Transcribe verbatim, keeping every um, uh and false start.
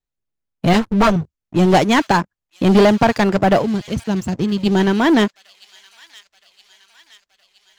Ya, bom yang nggak nyata yang dilemparkan kepada umat Islam saat ini di mana-mana.